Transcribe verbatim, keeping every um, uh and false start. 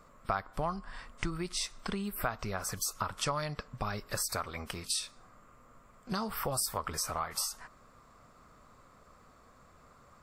backbone to which three fatty acids are joined by ester linkage. Now phosphoglycerides.